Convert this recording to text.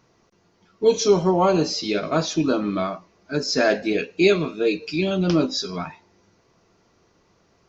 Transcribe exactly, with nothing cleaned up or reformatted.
Ur ttruḥuɣ ara ssya, ɣas ulamma ad sɛeddiɣ iḍ dagi alamma d ṣṣbeḥ.